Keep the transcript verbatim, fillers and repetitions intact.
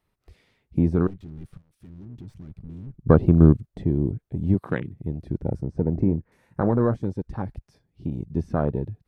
He's originally from Finland, just like me, but he moved to Ukraine in two thousand seventeen. And when the Russians attacked, he decided